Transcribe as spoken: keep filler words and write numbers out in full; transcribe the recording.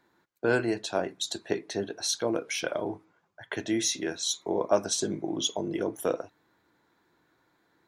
Earlier types depicted a scallop shell, a caduceus, or other symbols on the obverse.